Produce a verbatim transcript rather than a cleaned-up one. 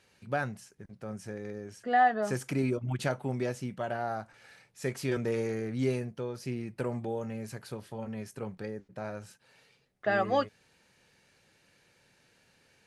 bands. Entonces se Claro. escribió mucha cumbia así para sección de vientos y trombones, saxofones, trompetas. Claro, eh,